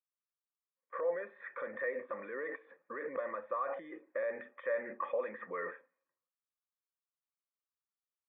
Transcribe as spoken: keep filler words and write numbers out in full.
Promise contains some lyrics written by Masaki and Jen Hollingsworth.